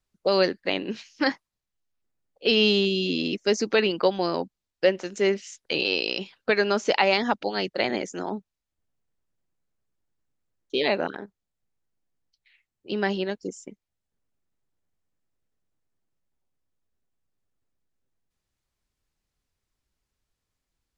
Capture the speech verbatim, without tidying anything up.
todo el tren y fue súper incómodo. Entonces, eh, pero no sé, allá en Japón hay trenes, ¿no? Sí, ¿verdad? Imagino que sí.